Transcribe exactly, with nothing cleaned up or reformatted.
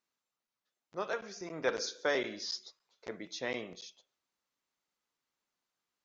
Not everything that is faced can be changed.